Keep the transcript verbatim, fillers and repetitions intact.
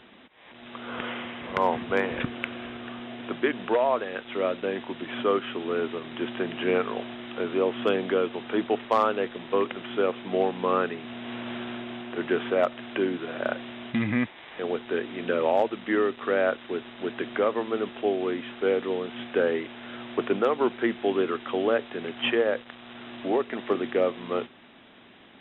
Oh, man. The big broad answer, I think, would be socialism, just in general. As the old saying goes, when people find they can vote themselves more money, they're just apt to do that. Mm-hmm. And with the, you know, all the bureaucrats, with, with the government employees, federal and state, with the number of people that are collecting a check, working for the government,